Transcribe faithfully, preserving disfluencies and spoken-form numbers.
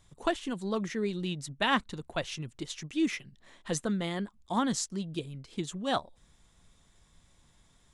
The question of luxury leads back to the question of distribution. Has the man honestly gained his wealth?